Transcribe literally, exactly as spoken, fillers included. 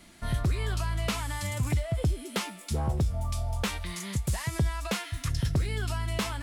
Real bunny one and every day. Diamond Harbour, real bunny one